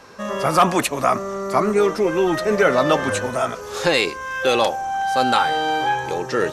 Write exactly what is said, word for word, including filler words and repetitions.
咱咱不求他们，咱们就住露天地儿，咱都不求他们。嘿，对喽，三大爷有志气。